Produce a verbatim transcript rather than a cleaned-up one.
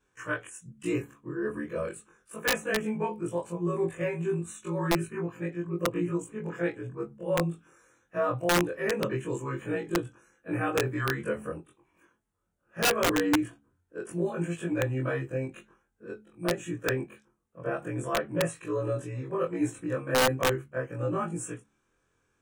tracks death wherever he goes. It's a fascinating book. There's lots of little tangent stories, people connected with the Beatles, people connected with Bond, how Bond and the Beatles were connected, and how they're very different. Have a read. It's more interesting than you may think. It makes you think about things like masculinity, what it means to be a man, both back in the nineteen sixties.